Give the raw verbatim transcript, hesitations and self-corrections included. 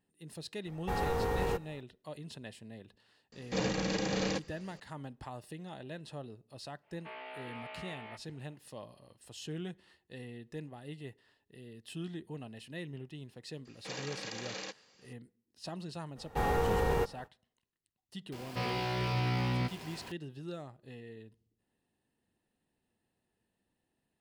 en forskellig modtagelse nationalt og internationalt. Øh, I Danmark har man peget fingre af landsholdet og sagt, den øh, markering var simpelthen for, for sølle. Øh, den var ikke øh, tydelig under nationalmelodien for eksempel, og så videre, så videre. Øh, samtidig så har man så peget sagt, de gjorde noget. De gik lige skridtet videre. Øh,